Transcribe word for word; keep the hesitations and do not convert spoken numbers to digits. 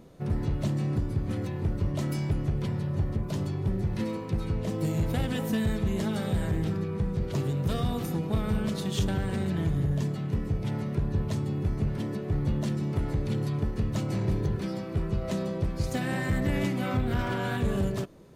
Leave everything behind, even though for once you're shining. Standing on higher.